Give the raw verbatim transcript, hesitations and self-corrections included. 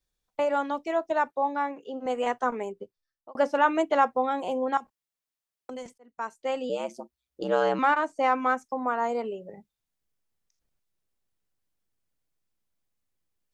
pero no quiero que la pongan inmediatamente, porque solamente la pongan en una donde esté el pastel y eso, y lo demás sea más como al aire libre.